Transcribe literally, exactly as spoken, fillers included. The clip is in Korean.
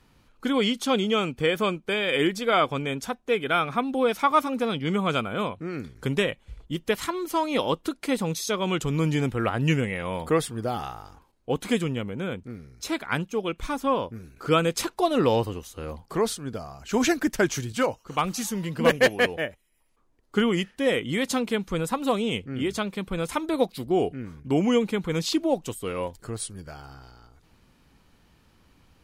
그리고 이천이 년 대선 때 엘지가 건넨 차떼기랑 한보의 사과상자는 유명하잖아요. 음. 근데 이때 삼성이 어떻게 정치자금을 줬는지는 별로 안 유명해요. 그렇습니다. 어떻게 줬냐면은 음. 책 안쪽을 파서 음. 그 안에 채권을 넣어서 줬어요. 그렇습니다. 쇼생크 탈출이죠. 그 망치 숨긴 그 네. 방법으로. 그리고 이때 이회창 캠프에는 삼성이 음. 이회창 캠프에는 삼백억 주고 음. 노무현 캠프에는 십오억 줬어요. 그렇습니다.